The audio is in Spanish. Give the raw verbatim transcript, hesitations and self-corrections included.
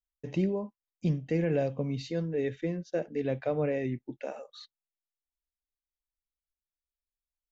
Legislativo integra la Comisión de Defensa de la Cámara de Diputados.